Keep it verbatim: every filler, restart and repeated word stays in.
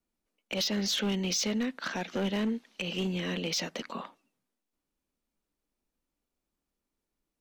Esan zuen izenak jardueran egin ahal izateko.